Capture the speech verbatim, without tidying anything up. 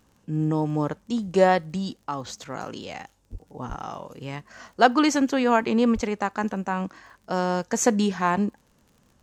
nomor tiga di Australia. Wow, ya. Lagu Listen to Your Heart ini menceritakan tentang uh, kesedihan